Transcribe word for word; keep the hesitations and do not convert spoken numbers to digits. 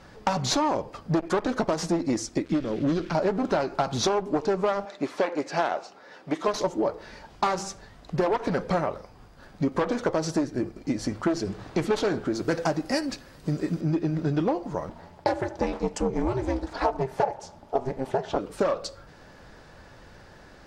absorb. The protective capacity is, you know, we are able to absorb whatever effect it has because of what? As they're working in parallel, the protective capacity is, is increasing, inflation is increasing, but at the end, in, in, in, in the long run, everything, it will, you won't even have the effect of the inflation felt.